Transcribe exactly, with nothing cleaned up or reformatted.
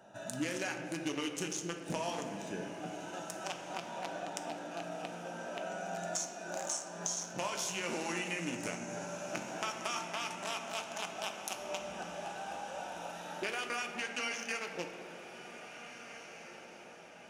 یه لحظه جلوی چشم تار میشه. کاش یه هویی نمیزن. دلم رفت یه جای دیگه بخور.